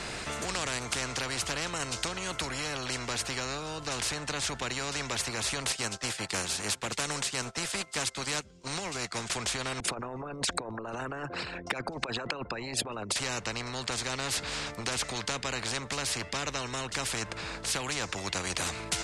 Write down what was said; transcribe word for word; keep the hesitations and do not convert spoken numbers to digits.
Una hora en què entrevistarem Antonio Turiel, l'investigador del Centre Superior d'Investigacions Científiques. És, per tant, un científic que ha estudiat molt bé com funcionen fenòmens com la Dana, que ha colpejat el País Valencià. Tenim moltes ganes d'escoltar, per exemple, si part del mal que ha fet s'hauria pogut evitar.